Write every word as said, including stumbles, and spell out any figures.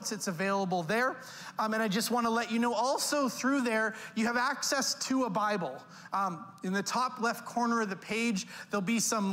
It's available there. Um, and I just want to let you know also through there, you have access to a Bible. Um, in the top left corner of the page, there'll be some